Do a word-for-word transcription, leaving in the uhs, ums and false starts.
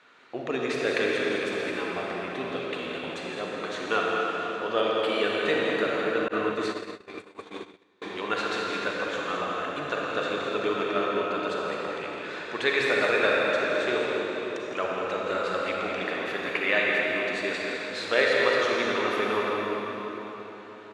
Un periodista que ha viscut aquesta feina amb magnitud del qui la considera vocacional o del qui entén que darrere d'una notícia hi ha una sensibilitat personal a la interpretació, però també una clara voluntat de servei públic. Potser aquesta darrera constatació, la voluntat de servei públic, el fet de crear i fer notícies, es veig massa sovint en una feina